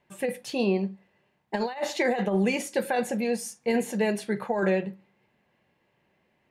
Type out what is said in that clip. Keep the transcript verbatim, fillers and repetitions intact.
fifteen, and last year had the least defensive use incidents recorded